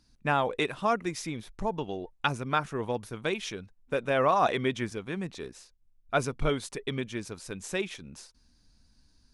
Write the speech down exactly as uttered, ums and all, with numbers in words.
Now, it hardly seems probable, as a matter of observation, that there are images of images, as opposed to images of sensations.